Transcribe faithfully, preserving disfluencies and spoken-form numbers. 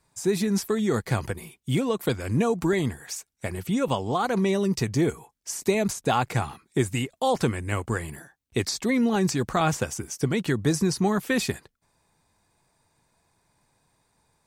Decisions for your company. You look for the no-brainers. And if you have a lot of mailing to do, Stamps dot com is the ultimate no-brainer. It streamlines your processes to make your business more efficient.